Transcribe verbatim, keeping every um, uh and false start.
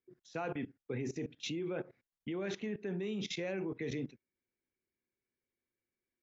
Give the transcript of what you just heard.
sabe, receptiva, e eu acho que ele também enxerga o que a gente